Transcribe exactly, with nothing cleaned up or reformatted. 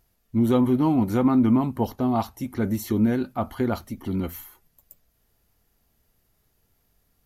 Nous en venons aux amendements portant article additionnel après l'article neuf.